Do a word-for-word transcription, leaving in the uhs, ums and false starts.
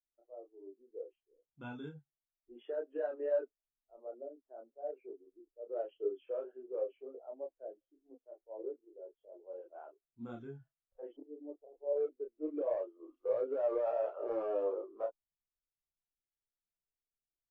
نفر ورودی داشته. بله. دیشب جمعیت عملاً کمتر شده بود، صد و هشتاد و چهار هزار شد، اما ترکیب متفاوت بود از شب‌های قبل. بله. ترکیب متفاوت به دو لحاظ بود. لحاظ اول